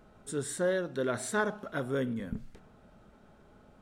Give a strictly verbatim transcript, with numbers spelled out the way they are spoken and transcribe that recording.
Se sert de la sarpe aveugle.